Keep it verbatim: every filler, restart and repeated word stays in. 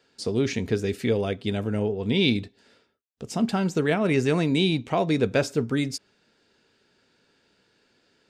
solution because they feel like you never know what we'll need. But sometimes the reality is they only need probably the best of breed